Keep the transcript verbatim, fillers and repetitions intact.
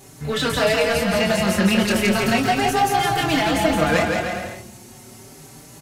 cuyos salarios superen los once mil ochocientos treinta pesos, serán terminados en nueve.